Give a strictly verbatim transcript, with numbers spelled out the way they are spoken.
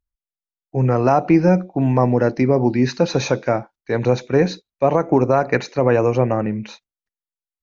Una làpida commemorativa budista s'aixecà, temps després, per recordar aquests treballadors anònims.